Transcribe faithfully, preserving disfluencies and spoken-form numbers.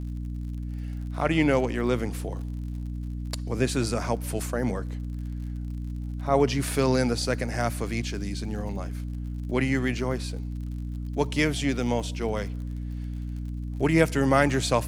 How do you know what you're living for? Well, this is a helpful framework. How would you fill in the second half of each of these in your own life? What do you rejoice in? What gives you the most joy? What do you have to remind yourself